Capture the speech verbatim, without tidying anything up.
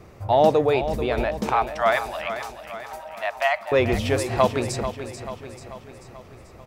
all the weight to be on that top drive leg. That back leg is just helping support.